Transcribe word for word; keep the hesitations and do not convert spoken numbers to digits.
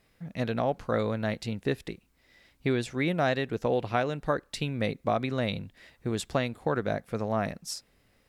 and an All-Pro in nineteen fifty. He was reunited with old Highland Park teammate Bobby Lane, who was playing quarterback for the Lions.